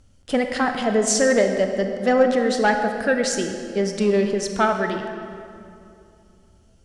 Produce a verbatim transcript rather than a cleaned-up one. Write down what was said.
Kennicott had asserted that the villager's lack of courtesy is due to his poverty.